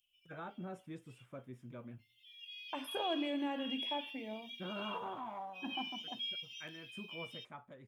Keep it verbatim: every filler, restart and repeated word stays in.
Verraten hast, wirst du sofort wissen, glaub mir. Ach so, Leonardo DiCaprio. Ah, eine zu große Klappe.